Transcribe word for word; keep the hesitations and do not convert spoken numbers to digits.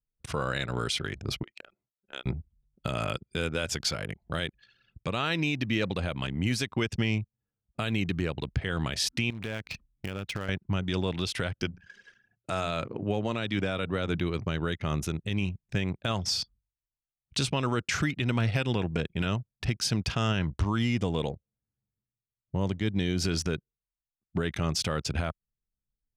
for our anniversary this weekend. And uh, that's exciting, right? But I need to be able to have my music with me. I need to be able to pair my Steam Deck. Yeah, that's right. Might be a little distracted. Uh, well, when I do that, I'd rather do it with my Raycons than anything else. Just want to retreat into my head a little bit, you know? Take some time, breathe a little. Well, the good news is that Raycon starts at half